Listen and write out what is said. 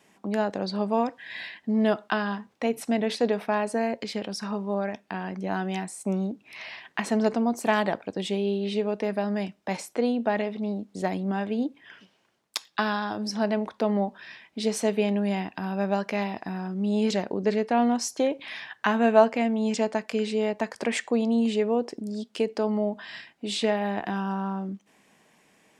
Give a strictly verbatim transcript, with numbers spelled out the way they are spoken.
udělat rozhovor. No a teď jsme došli do fáze, že rozhovor dělám já s ní a jsem za to moc ráda, protože její život je velmi pestrý, barevný, zajímavý a vzhledem k tomu, že se věnuje ve velké míře udržitelnosti a ve velké míře taky žije tak trošku jiný život díky tomu, že